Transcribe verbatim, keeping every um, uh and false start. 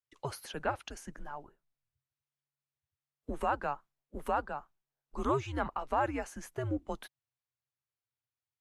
ostrzegawcze sygnały. Uwaga, uwaga, grozi nam awaria systemu pod